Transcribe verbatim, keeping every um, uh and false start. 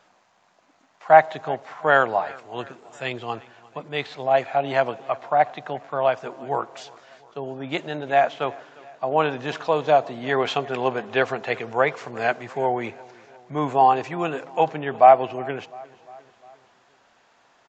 Practical prayer life. We'll look at things on what makes life, how do you have a, a practical prayer life that works. So we'll be getting into that. So I wanted to just close out the year with something a little bit different, take a break from that before we move on. If you want to open your Bibles, we're going to